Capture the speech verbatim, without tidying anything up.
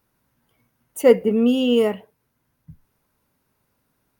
تدمير